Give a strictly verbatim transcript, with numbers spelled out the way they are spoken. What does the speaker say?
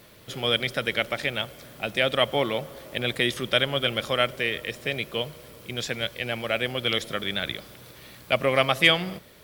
Los modernistas de Cartagena al Teatro Apolo, en el que disfrutaremos del mejor arte escénico y nos enamoraremos de lo extraordinario. La programación